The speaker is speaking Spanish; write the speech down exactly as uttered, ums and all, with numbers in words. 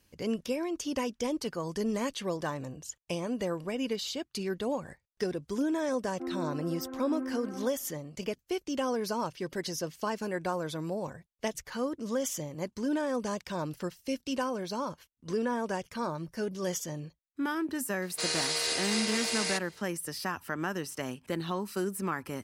and guaranteed identical to natural diamonds. And they're ready to ship to your door. Go to Blue Nile dot com and use promo code LISTEN to get fifty dollars off your purchase of five hundred dollars or more. That's code LISTEN at Blue Nile dot com for fifty dollars off. Blue Nile dot com, code LISTEN. Mom deserves the best, and there's no better place to shop for Mother's Day than Whole Foods Market.